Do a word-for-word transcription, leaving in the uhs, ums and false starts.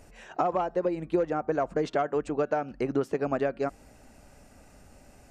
अब आते भाई इनकी ओर, जहाँ पे लफड़ा स्टार्ट हो चुका था, एक दूसरे का मजाक किया।